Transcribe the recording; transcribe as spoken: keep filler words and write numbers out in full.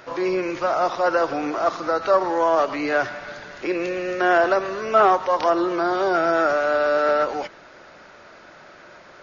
بهم فأخذهم أخذة رابية إنا لما طغى الماء